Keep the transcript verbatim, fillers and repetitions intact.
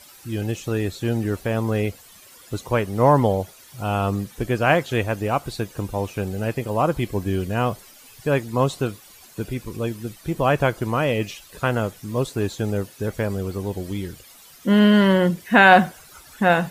you initially assumed your family was quite normal, um, because I actually had the opposite compulsion, and I think a lot of people do. Now, I feel like most of the people, like the people I talk to my age, kind of mostly assume their their family was a little weird. Mm, huh, huh.